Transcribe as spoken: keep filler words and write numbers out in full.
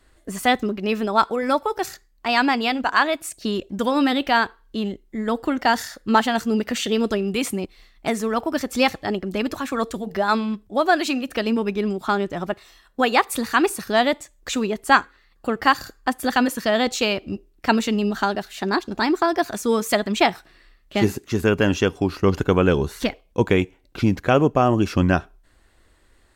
זה סרט מגניב ונורא, הוא לא כל כך היה מעניין בארץ, כי דרום אמריקה היא לא כל כך מה שאנחנו מקשרים אותו עם דיסני, אז הוא לא כל כך הצליח, אני גם די בטוחה שהוא לא תורגם, רוב האנשים נתקלים בו בגיל מאוחר יותר, אבל הוא היה הצלחה מסחררת כשהוא יצא, כל כך הצלחה מסחררת שכמה שנים אחר כך, שנה, שנתיים אחר כך, עשו סרט המשך. כן. כשסרט ההמשך הוא שלושת הקבלרוס. כן. אוקיי, כשנתקל בו פעם ראשונה,